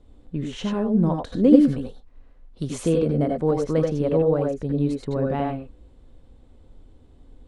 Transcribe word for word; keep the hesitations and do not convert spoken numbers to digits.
"You shall not leave me," he said in that voice Letty had always been used to obey.